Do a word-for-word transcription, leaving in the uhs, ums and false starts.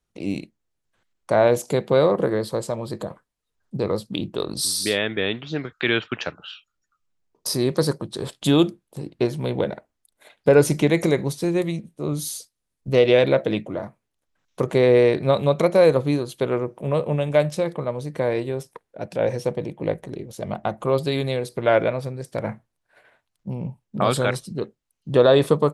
Y cada vez que puedo regreso a esa música de los Beatles. Bien, bien, yo siempre he querido escucharlos. Sí, pues escuché Jude, es muy buena. Pero si quiere que le guste de Beatles, debería ver la película. Porque no, no trata de los Beatles, pero uno, uno engancha con la música de ellos a través de esa película que le digo, se llama Across the Universe, pero la verdad no sé dónde estará. Mm, A no sé dónde Oscar. est- Yo, yo la vi fue por